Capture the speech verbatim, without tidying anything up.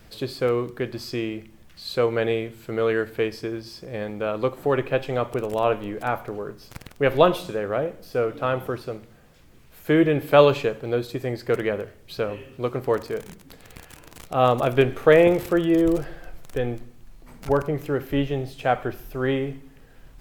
It's just so good to see so many familiar faces, and uh, look forward to catching up with a lot of you afterwards. We have lunch today, right? So time for some food and fellowship, and those two things go together. So looking forward to it. Um, I've been praying for you, been working through Ephesians chapter three.